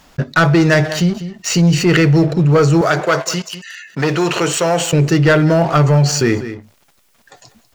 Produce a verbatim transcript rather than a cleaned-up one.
Abénaki signifierait beaucoup d'oiseaux aquatiques, mais d'autres sens sont également avancés.